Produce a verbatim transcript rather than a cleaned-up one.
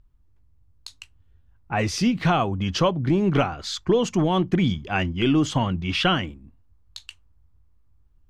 I see cow dey chop green grass close to one tree and yellow sun dey shine.